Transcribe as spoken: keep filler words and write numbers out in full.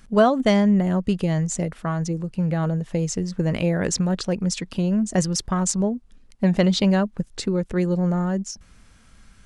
"Well, then, now begin," said Phronsie, looking down on the faces with an air as much like Mister King's as was possible, and finishing up with two or three little nods.